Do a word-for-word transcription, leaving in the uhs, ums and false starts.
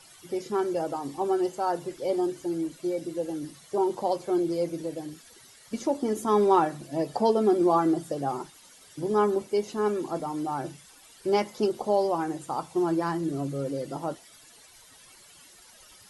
muhteşem bir adam. Ama mesela Duke Ellington diyebilirim, John Coltrane diyebilirim. Birçok insan var. Coleman var mesela. Bunlar muhteşem adamlar. Nat King Cole var mesela. Aklıma gelmiyor böyle daha